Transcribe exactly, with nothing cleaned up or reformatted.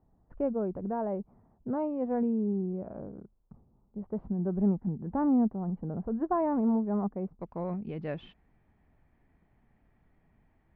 wszystkiego i tak dalej. No i jeżeli e, jesteśmy dobrymi kandydatami, no to oni się do nas odzywają i mówią, okej, spoko, jedziesz.